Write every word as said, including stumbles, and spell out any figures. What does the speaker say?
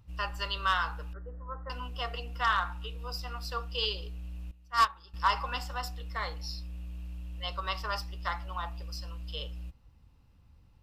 tá desanimada? Por que, que você não quer brincar? Por que, que você não sei o quê? Sabe? Aí como é que você vai explicar isso? Né? Como é que você vai explicar que não é porque você não quer?